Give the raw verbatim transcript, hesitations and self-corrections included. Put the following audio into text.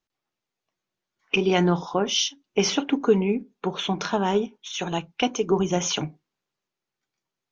Eleanor Rosch est surtout connue pour son travail sur la catégorisation.